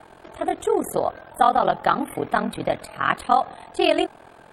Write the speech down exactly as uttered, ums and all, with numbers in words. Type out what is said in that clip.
他的住所遭到了港府当局的查抄，这也令